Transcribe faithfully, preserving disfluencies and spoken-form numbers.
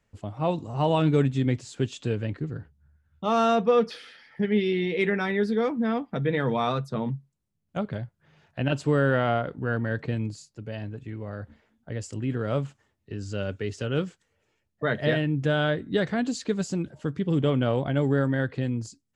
How how long ago did you make the switch to Vancouver? Uh, about maybe eight or nine years ago now. I've been here a while. It's home. Okay. And that's where uh, Rare Americans, the band that you are, I guess, the leader of, is uh, based out of. Correct. And yeah, uh, yeah kind of just give us an, for people who don't know, I know Rare Americans